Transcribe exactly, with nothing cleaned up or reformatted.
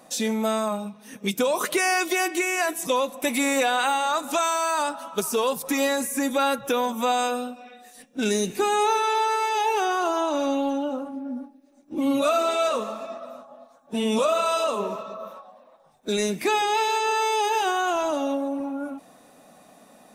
שימה, מתוך כאב יגיע צחוק, תגיע אהבה, בסוף תהיה סיבה טובה לקום. וואו, וואו, לקום.